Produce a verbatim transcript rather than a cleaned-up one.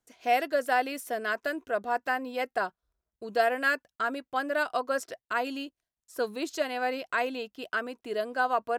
हेर गजाली सनातन प्रभातान येता उदारणात आमी पंदरा ऑगस्ट आयली सव्वीस जानेवारी आयली की आमी तिरंगा वापर